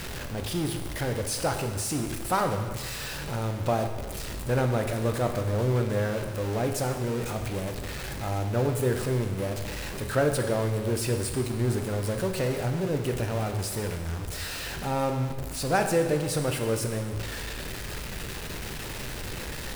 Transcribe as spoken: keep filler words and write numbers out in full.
my keys kind of got stuck in the seat. Found them, um, but then I'm like, I look up, I'm the only one there. The lights aren't really up yet. Uh, no one's there cleaning yet. The credits are going, and just hear the spooky music, and I was like, okay, I'm gonna get the hell out of this theater now. Um, so that's it. Thank you so much for listening.